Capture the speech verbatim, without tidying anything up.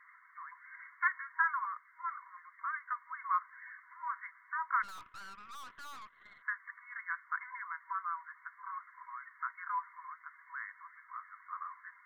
Täytyy sanoa, on ollut aika huima vuosi takana. Mä oon saanut siis tästä kirjasta enemmän palautetta kuin rosvoloista, ja rosvoloista tulee tosi paljon palautetta.